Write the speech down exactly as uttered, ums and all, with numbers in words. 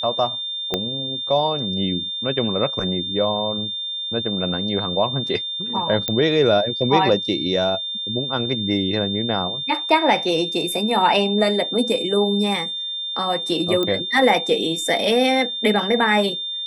sao ta, cũng có nhiều, nói chung là rất là nhiều, do nói chung là nặng nhiều hàng quán lắm chị. Ờ, Em không biết ý là em không biết thôi là chị à, muốn ăn cái gì hay là như thế nào á. chắc chắc là chị chị sẽ nhờ em lên lịch với chị luôn nha. Ờ, chị dự Ok. định đó là chị sẽ đi bằng máy bay.